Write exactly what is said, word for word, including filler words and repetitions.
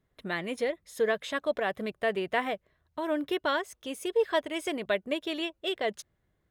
manager सुरक्षा को प्राथमिकता देता है और उनके पास किसी भी खतरे से निपटने के लिए एक अच्छा